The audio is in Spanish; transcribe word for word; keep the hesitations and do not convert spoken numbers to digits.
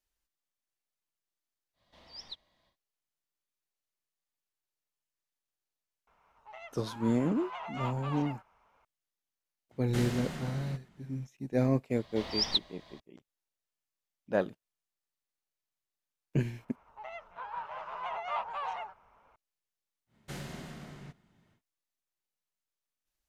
¿Estás bien? No. ¿Cuál es la...? Ah, es ah, ok, ok, ok, ok, ok, ok. Dale.